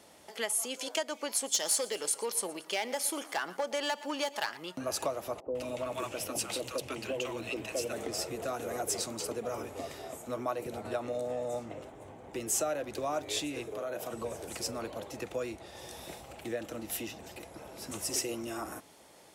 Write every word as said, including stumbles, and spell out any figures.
Classifica dopo il successo dello scorso weekend sul campo della Puglia Trani. La squadra ha fatto una buona, buona prestazione sotto l'aspetto del gioco, dell'intensità, dell'aggressività, i ragazzi sono stati bravi. È normale che dobbiamo pensare, abituarci e imparare a far gol, perché sennò le partite poi diventano difficili, perché se non si segna